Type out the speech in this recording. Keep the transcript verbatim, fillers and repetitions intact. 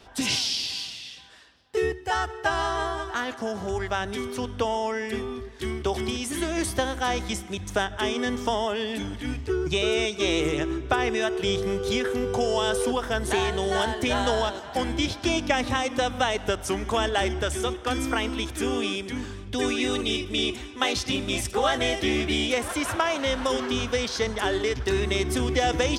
Alkohol war nicht so toll, doch dieses Österreich ist mit Vereinen voll. Yeah, yeah, beim örtlichen Kirchenchor suchen sie nur einen Tenor. Und ich geh gleich heiter weiter zum Chorleiter, sag ganz freundlich zu ihm: Do you need me? Meine Stimme ist gar nicht übel, es ist meine Motivation, alle Töne zu der Vision.